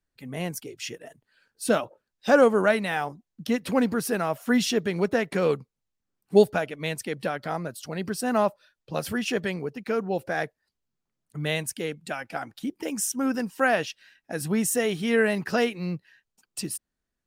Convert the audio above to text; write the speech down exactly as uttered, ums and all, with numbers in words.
Manscaped shit in. So head over right now, get twenty percent off, free shipping with that code Wolfpack at manscaped dot com. That's twenty percent off plus free shipping with the code Wolfpack, manscaped dot com. Keep things smooth and fresh, as we say here in Clayton. To